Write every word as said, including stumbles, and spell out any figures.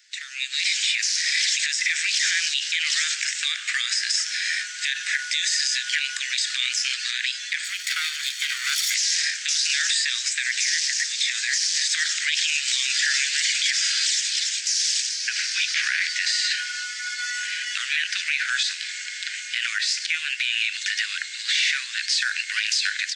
relationship, because every time we interrupt a thought process that produces a chemical response in the body, every time we interrupt it, those nerve cells that are connected to each other start breaking the long-term relationship. If we practice our mental rehearsal and our skill in being able to do it will show that certain brain circuits